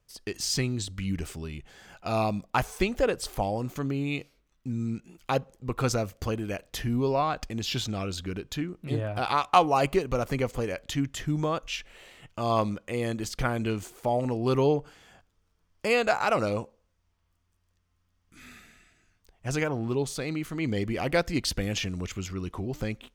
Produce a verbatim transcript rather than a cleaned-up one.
it sings beautifully. Um, I think that it's fallen for me I because I've played it at two a lot, and it's just not as good at two. Yeah, I, I like it, but I think I've played at two too much, um, and it's kind of fallen a little. And I don't know, has it got a little samey for me? Maybe I got the expansion, which was really cool. Thank